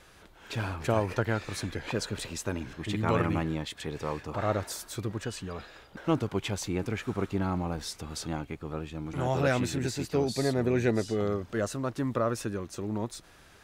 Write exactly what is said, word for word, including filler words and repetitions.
Čau. Čau, tak, tak jak, prosím tě. Všechno přichystaný. Už čekáme jenom na ní, až přijde to auto. Paráda, co to počasí, ale? No to počasí je trošku proti nám, ale z toho se nějak jako vylžeme. No ale já myslím, že se z toho úplně nevylžeme. Já jsem nad tím právě seděl celou noc.